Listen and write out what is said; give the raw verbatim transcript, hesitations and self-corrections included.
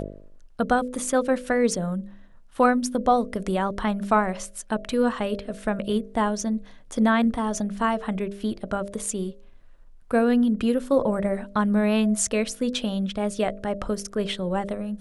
Above the Silver Fir Zone forms the bulk of the alpine forests up to a height of from eight thousand to nine thousand five hundred feet above the sea, growing in beautiful order on moraines scarcely changed as yet by post-glacial weathering.